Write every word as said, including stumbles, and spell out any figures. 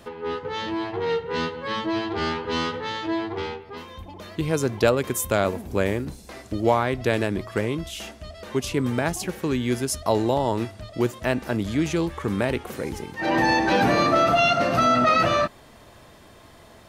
He has a delicate style of playing, wide dynamic range, which he masterfully uses along with an unusual chromatic phrasing.